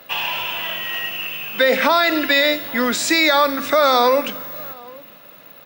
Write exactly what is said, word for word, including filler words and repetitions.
Behind me, you see unfurled